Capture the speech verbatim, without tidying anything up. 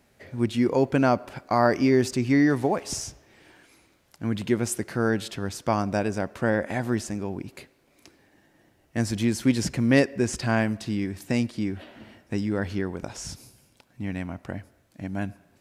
Would you open up our ears to hear your voice? And would you give us the courage to respond? That is our prayer every single week. And so, Jesus, we just commit this time to you. Thank you that you are here with us. In your name I pray. Amen.